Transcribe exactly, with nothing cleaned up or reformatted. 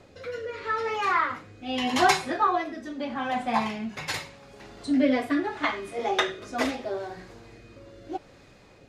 准备好了呀！哎，我四宝丸都准备好了噻，准备了三个盘子来装那个。